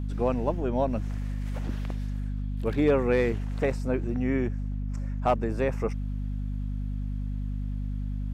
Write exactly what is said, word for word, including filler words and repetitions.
It's gone a lovely morning. We're here uh, testing out the new Harley Zephyr